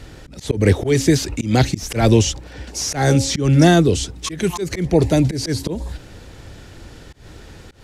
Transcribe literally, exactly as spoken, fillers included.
sobre jueces y magistrados sancionados. Cheque usted qué importante es esto.